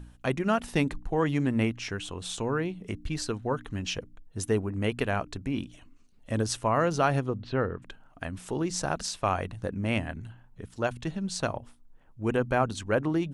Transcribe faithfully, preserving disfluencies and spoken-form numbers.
I do not think poor human nature so sorry a piece of workmanship as they would make it out to be. And as far as I have observed, I am fully satisfied that man, if left to himself, would about as readily